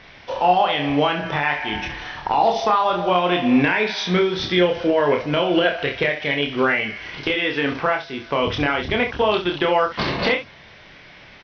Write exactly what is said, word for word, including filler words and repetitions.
all in one package. All solid welded, nice smooth steel floor with no lip to catch any grain. It is impressive, folks. Now he's going to close the door. Take